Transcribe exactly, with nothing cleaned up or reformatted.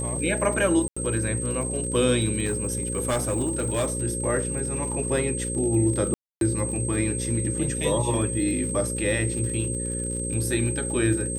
Nem a própria luta, por exemplo, eu não acompanho mesmo, assim, tipo, eu faço a luta, gosto do esporte, mas eu não acompanho, tipo, lutadores, não acompanho time de futebol, Entendi. de basquete, enfim, não sei muita coisa.